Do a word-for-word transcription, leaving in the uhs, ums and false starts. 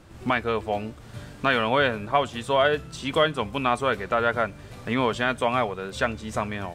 麦克风。那有人会很好奇说，哎，奇怪，你怎么不拿出来给大家看？因为我现在装在我的相机上面哦。